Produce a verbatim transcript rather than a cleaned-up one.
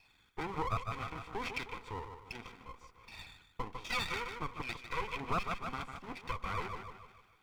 irgendwo an einem Frühstück so gießen muss. Und hier hilft natürlich L G one massiv dabei,